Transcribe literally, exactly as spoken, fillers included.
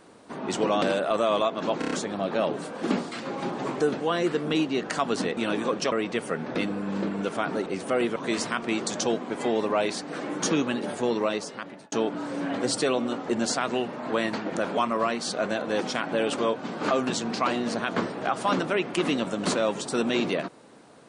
is what I, uh, although I like my boxing and my golf, the way the media covers it, you know, you've got Jock very different in the fact that he's very, very he's happy to talk before the race, two minutes before the race, happy to talk. They're still on the, in the saddle when they've won a race, and they're, they're chat there as well. Owners and trainers are happy. I find them very giving of themselves to the media.